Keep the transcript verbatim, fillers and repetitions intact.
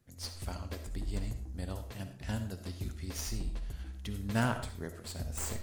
It's found at the beginning, middle, and end of the U P C. Do not represent a sick